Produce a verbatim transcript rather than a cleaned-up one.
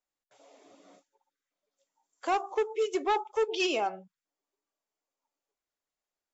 как купить бабку ген